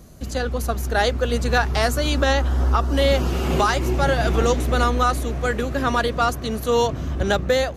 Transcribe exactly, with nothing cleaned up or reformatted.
इस चैनल को सब्सक्राइब कर लीजिएगा। ऐसे ही मैं अपने बाइक्स पर व्लॉग्स बनाऊंगा। सुपर ड्यूक है हमारे पास तीन सौ नब्बे,